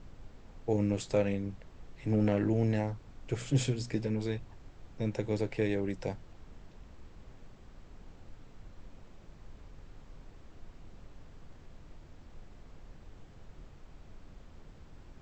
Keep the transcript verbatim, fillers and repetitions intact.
o no estar en, en una luna. Yo, yo es que ya no sé tanta cosa que hay ahorita.